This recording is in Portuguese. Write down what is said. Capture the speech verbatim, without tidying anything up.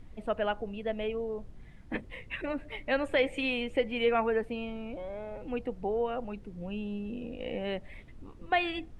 só pela comida, meio... Eu não sei se você diria uma coisa assim, muito boa, muito ruim. É... Mas